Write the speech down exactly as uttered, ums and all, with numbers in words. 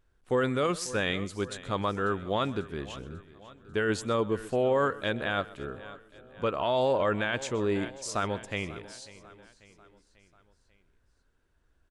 For in those things which come under one division, there is no before and after, but all are naturally simultaneous.